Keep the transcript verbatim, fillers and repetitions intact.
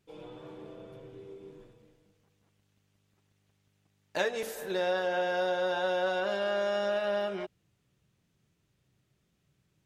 ألف لام